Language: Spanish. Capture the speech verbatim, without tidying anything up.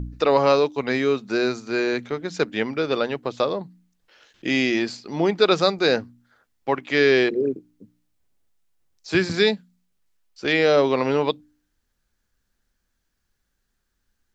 He trabajado con ellos desde, creo que septiembre del año pasado. Y es muy interesante porque, sí, sí, sí, sí, eh, con lo mismo.